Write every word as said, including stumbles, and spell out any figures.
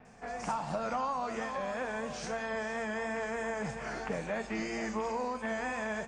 صحرای عشق دل دیوونه